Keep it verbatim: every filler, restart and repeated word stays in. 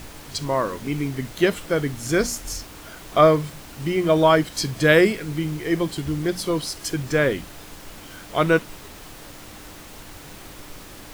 tomorrow, meaning the gift that exists of being alive today and being able to do mitzvos today. On a